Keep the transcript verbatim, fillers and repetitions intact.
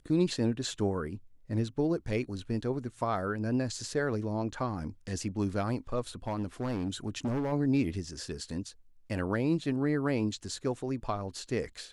Cooney centered his story, and his bullet pate was bent over the fire an unnecessarily long time as he blew valiant puffs upon the flames which no longer needed his assistance, and arranged and rearranged the skillfully piled sticks.